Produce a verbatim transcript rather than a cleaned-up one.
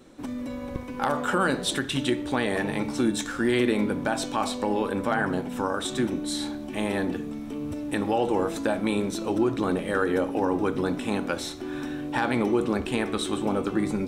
Our current strategic plan includes creating the best possible environment for our students, and in Waldorf that means a woodland area or a woodland campus. Having a woodland campus was one of the reasons